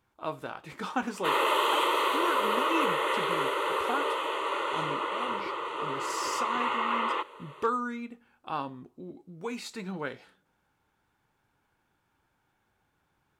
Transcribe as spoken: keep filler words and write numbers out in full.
of that. God is like, you weren't made to be apart, on the edge, on the sidelines, buried, um, w- wasting away.